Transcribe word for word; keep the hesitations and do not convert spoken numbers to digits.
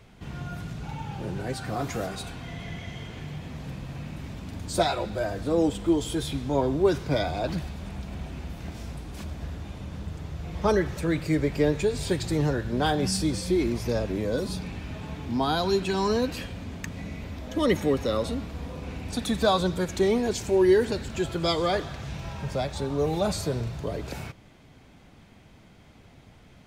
A nice contrast. Saddlebags, old school sissy bar with pad. one hundred three cubic inches, sixteen ninety c c's that is. Mileage on it, twenty-four thousand. It's a two thousand fifteen, that's four years, that's just about right. It's actually a little less than right.